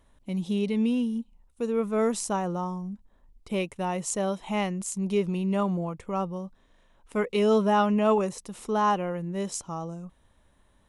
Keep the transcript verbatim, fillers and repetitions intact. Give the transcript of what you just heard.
and he to me, for the reverse I long. Take thyself hence, and give me no more trouble, for ill thou knowest to flatter in this hollow.